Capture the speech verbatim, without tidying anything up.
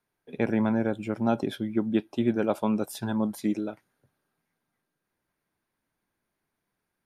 E rimanere aggiornati sugli obiettivi della Fondazione Mozilla.